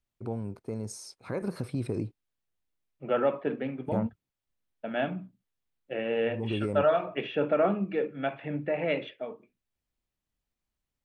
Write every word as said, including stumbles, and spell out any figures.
بونج، تنس، الحاجات الخفيفة دي. جربت البينج يعني بونج. تمام. آه، البونج جامد. الشطرنج الشطرنج ما فهمتهاش قوي.